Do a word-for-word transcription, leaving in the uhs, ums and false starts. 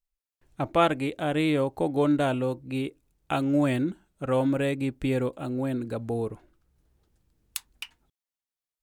Apar gi ariyo kogo ndalo gi ang'wen romre gi piero ang'wen gaboro.